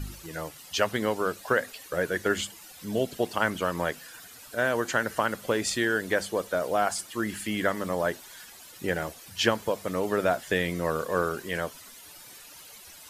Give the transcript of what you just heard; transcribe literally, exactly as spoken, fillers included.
you know, jumping over a creek, right? Like there's multiple times where I'm like, eh, we're trying to find a place here. And guess what? That last three feet, I'm going to like, you know, jump up and over that thing or, or, you know,